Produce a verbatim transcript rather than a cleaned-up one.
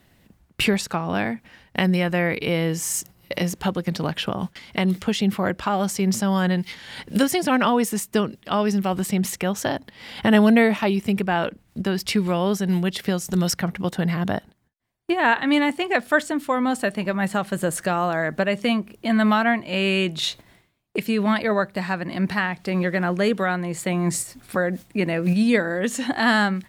pure scholar, and the other is is public intellectual and pushing forward policy and so on. And those things aren't always this don't always involve the same skill set. And I wonder how you think about those two roles and which feels the most comfortable to inhabit. Yeah, I mean, I think first and foremost, I think of myself as a scholar. But I think in the modern age, if you want your work to have an impact and you're going to labor on these things for, you know, years, um,